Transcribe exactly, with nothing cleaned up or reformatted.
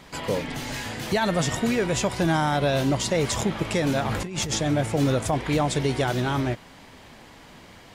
Ja, dat was een goeie. We zochten naar uh, nog steeds goed bekende actrices en wij vonden dat Famke Jansen dit jaar in aanmerking.